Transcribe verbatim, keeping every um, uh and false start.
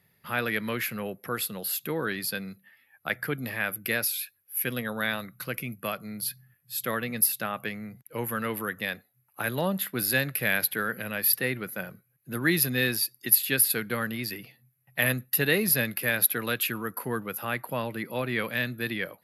highly emotional personal stories, and I couldn't have guests fiddling around, clicking buttons, starting and stopping over and over again. I launched with Zencastr and I stayed with them. The reason is it's just so darn easy. And today's Zencastr lets you record with high quality audio and video.